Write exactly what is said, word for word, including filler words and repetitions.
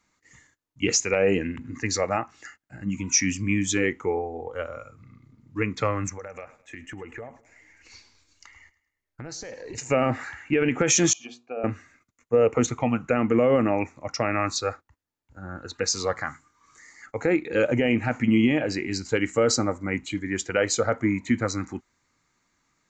yesterday and, and things like that. And you can choose music or um, ringtones, whatever, to, to wake you up. And that's it. If uh, you have any questions, just uh, uh, post a comment down below, and I'll I'll try and answer uh, as best as I can. Okay. Uh, again, Happy New Year, as it is the thirty-first, and I've made two videos today. So happy two thousand fourteen.